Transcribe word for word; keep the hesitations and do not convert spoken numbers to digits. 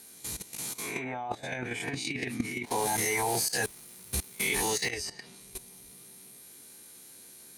Ja, verschiedene people and they all said it was his.